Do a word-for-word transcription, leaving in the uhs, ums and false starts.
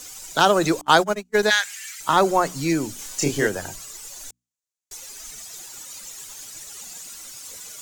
Not only do I want to hear that, I want you to hear that.